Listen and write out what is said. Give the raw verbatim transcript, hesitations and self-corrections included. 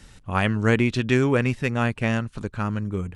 I'm ready to do anything I can for the common good.